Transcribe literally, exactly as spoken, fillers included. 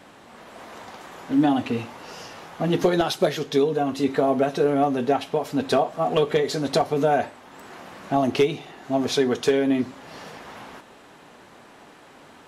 the Allen key. When you're putting that special tool down to your carburetor around the dashboard from the top, that locates in the top of there. Allen key. Obviously we're turning